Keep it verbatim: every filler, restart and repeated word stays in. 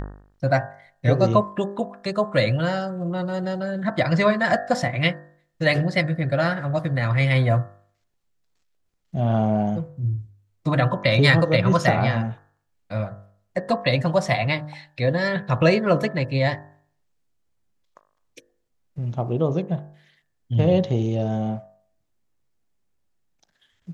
sao ta, kiểu Cái có gì? cốt cốt cốt cái cốt truyện nó nó, nó, nó, nó hấp dẫn xíu ấy, nó ít có sạn ấy. Tôi đang muốn xem cái phim cái đó, ông có phim nào hay hay không? À, Ừ. Tôi đồng cốt truyện phim nha, hấp cốt truyện dẫn không có khách sạn sạn nha. hả? Ờ. Ít cốt truyện không có sạn ấy, kiểu nó hợp lý, nó logic này kia. Ừ, hợp lý logic à. Ừ. Thế thì à,